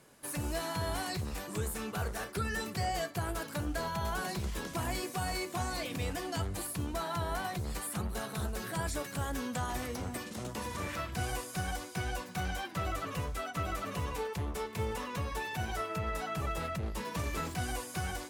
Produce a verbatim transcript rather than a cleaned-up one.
Өзің барда күлімдеп таң атқандай, пай пай пай менің ақ құсым бай, самғағаның ғажап қандай.